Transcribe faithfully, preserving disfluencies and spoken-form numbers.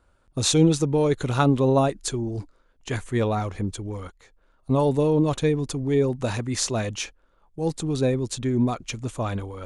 As soon as the boy could handle a light tool, Geoffrey allowed him to work, and although not able to wield the heavy sledge, Walter was able to do much of the finer work.